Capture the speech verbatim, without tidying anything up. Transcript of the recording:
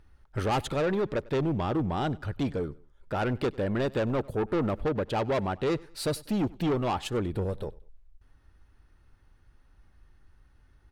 રાજકારણીઓ પ્રત્યેનું મારું માન ઘટી ગયું કારણ કે તેમણે તેમનો ખોટો નફો બચાવવા માટે સસ્તી યુક્તિઓનો આશરો લીધો હતો.